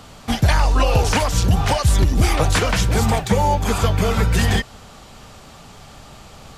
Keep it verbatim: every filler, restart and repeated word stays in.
Outlaws rushing you, busting you, I touch you in my bone cause I wanna get it.